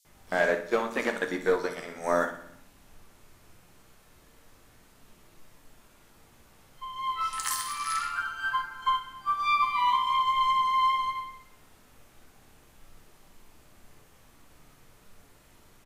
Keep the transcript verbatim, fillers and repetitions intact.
Alright, I don't think I'm going to be building anymore.